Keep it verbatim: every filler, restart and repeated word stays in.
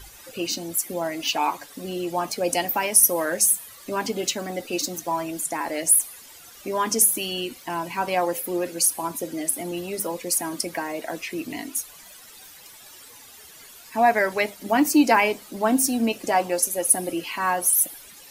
patients who are in shock. We want to identify a source. We want to determine the patient's volume status. We want to see um, how they are with fluid responsiveness, and we use ultrasound to guide our treatment. However, with once you diet, once you make the diagnosis that somebody has